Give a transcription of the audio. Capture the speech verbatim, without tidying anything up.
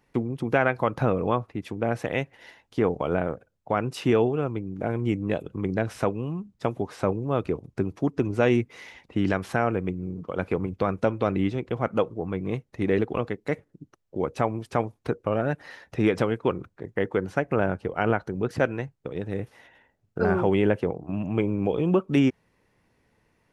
chúng chúng ta đang còn thở đúng không, thì chúng ta sẽ kiểu gọi là quán chiếu là mình đang nhìn nhận mình đang sống trong cuộc sống và kiểu từng phút từng giây, thì làm sao để mình gọi là kiểu mình toàn tâm toàn ý cho những cái hoạt động của mình ấy, thì đấy là cũng là cái cách của trong trong th- nó đã thể hiện trong cái cuốn cái, cái quyển sách là kiểu An lạc từng bước chân ấy, kiểu như thế, là Ừ. hầu như là kiểu mình mỗi bước đi